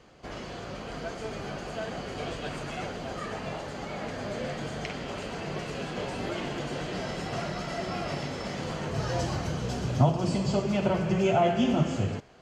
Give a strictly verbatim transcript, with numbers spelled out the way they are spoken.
На вот восемьсот метров две одиннадцать.